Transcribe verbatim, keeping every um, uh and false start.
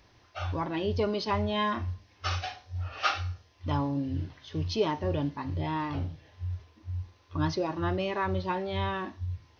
warna hijau misalnya daun suci atau daun pandan. Pengasih warna merah misalnya